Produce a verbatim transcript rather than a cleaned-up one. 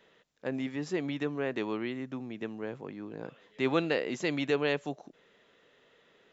and if you say medium rare they will really do medium rare for you ya they won't let you say medium rare full cook